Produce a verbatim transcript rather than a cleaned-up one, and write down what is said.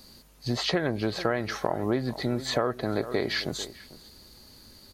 These challenges range from visiting certain locations